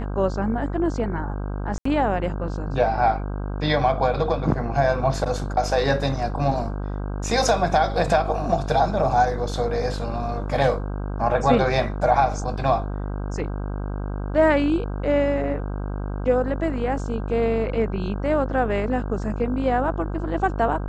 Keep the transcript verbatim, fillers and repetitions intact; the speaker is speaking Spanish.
cosas, no es que no hacía nada, hacía varias cosas. Ya, sí, yo me acuerdo cuando fuimos a almorzar a su casa, ella tenía como, sí, o sea, me estaba, estaba como mostrándonos algo sobre eso, no creo, no recuerdo sí. bien, pero ajá, continúa. Sí, de ahí eh, yo le pedí así que edite otra vez las cosas que enviaba porque le faltaba